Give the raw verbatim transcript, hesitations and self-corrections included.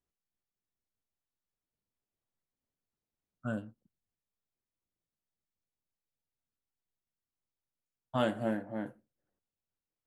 はい。はいはいはい。